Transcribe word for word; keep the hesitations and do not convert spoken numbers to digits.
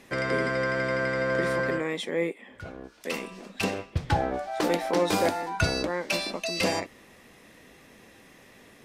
Pretty fucking nice, right? Bang, okay. So he falls down, Grant is fucking back.